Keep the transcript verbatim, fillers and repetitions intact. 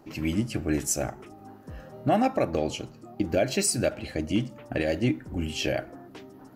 видеть его лица. Но она продолжит и дальше сюда приходить ради Гульджа.